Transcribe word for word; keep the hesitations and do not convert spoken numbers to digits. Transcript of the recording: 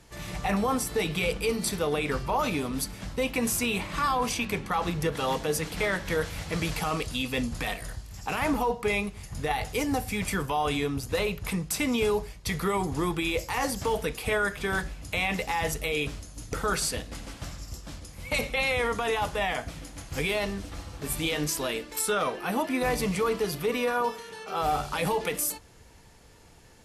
And once they get into the later volumes, they can see how she could probably develop as a character and become even better. And I'm hoping that in the future volumes, they continue to grow Ruby as both a character and as a person. Hey, hey everybody out there! Again, it's the End Slate. So, I hope you guys enjoyed this video. Uh, I hope it's